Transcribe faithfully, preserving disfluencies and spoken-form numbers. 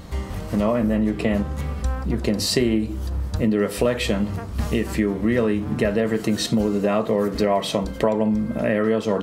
you know, and then you can you can see in the reflection if you really get everything smoothed out or if there are some problem areas or